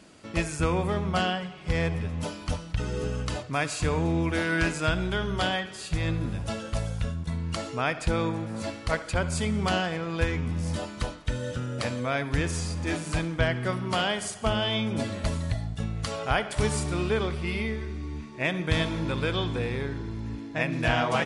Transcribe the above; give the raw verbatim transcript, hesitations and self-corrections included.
is over my head. My shoulder is under my chin. My toes are touching my legs, and my wrist is in back of my spine. I twist a little here and bend a little there, and now I